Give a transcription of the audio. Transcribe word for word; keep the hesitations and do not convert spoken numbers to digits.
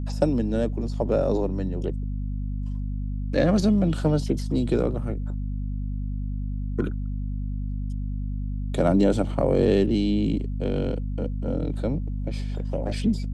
أحسن من إن أنا يكون أصحابي أصغر منّي وكده. يعني مثلًا من خمس، ست سنين كده والّا حاجة. كان عندي مثلًا حوالي آآ، آآ، آآ كام؟ عش عشرين سنة.